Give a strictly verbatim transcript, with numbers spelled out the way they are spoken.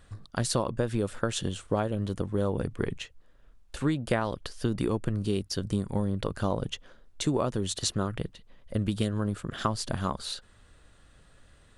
I saw a bevy of hearses ride under the railway bridge. Three galloped through the open gates of the Oriental College. Two others dismounted and began running from house to house.